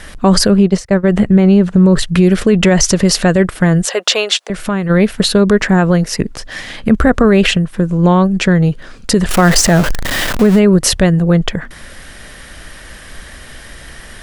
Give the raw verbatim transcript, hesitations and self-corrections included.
Also, he discovered that many of the most beautifully dressed of his feathered friends had changed their finery for sober traveling suits, in preparation for the long journey to the far south, where they would spend the winter.